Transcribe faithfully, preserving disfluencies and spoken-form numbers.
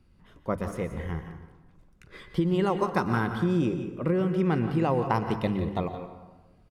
กว่าจะเสร็จนะฮะทีนี้เราก็กลับมาที่เรื่องที่มันที่เราตามติดกันอยู่ตลอด